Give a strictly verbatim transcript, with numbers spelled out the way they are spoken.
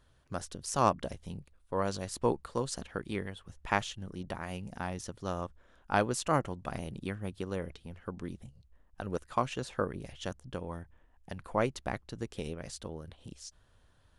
must have sobbed, I think, for as I spoke close at her ears with passionately dying eyes of love, I was startled by an irregularity in her breathing, and with cautious hurry I shut the door, and quite back to the cave I stole in haste.